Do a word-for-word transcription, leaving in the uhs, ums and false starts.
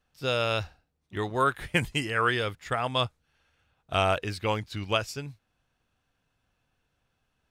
uh, your work in the area of trauma uh, is going to lessen.